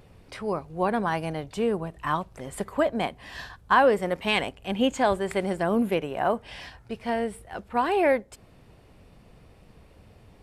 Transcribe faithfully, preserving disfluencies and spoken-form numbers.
tour. What am I going to do without this equipment? I was in a panic, and he tells us in his own video because prior to